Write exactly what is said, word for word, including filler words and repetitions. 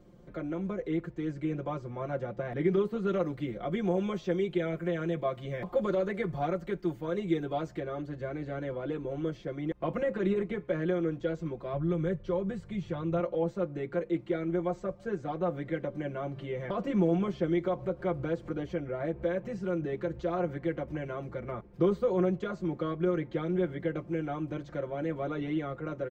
का नंबर एक तेज गेंदबाज माना जाता है। लेकिन दोस्तों जरा रुकिए, अभी मोहम्मद शमी के आंकड़े आने बाकी हैं। आपको बता दें कि भारत के तूफानी गेंदबाज के नाम से जाने जाने वाले मोहम्मद शमी ने अपने करियर के पहले उनचास मुकाबलों में चौबीस की शानदार औसत देकर इक्यानवे व सबसे ज्यादा विकेट अपने नाम किए हैं। साथ ही मोहम्मद शमी का अब तक का बेस्ट प्रदर्शन रहा है पैंतीस रन देकर चार विकेट अपने नाम करना। दोस्तों उनचास मुकाबले और इक्यानवे विकेट अपने नाम दर्ज करवाने वाला यही आंकड़ा